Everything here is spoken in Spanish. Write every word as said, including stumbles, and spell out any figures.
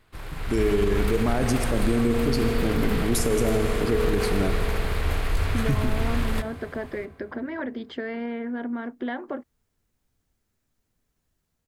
de, de Magic también, pues, me, me gusta esa cosa de coleccionar. No, no, no, toca, te- toca, mejor dicho, es armar plan porque